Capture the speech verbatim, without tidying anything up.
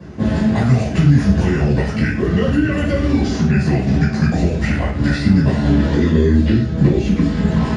Alors tenez-vous prêts à embarquer. Le navire est à nous. Les ordres du plus grand pirate du cinéma. Rien à ajouter? Non, c'est tout.